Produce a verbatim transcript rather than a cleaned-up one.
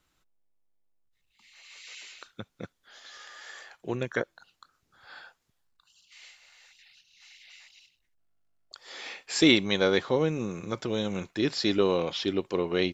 Una, ca- Sí, mira, de joven, no te voy a mentir, sí lo, sí lo probé y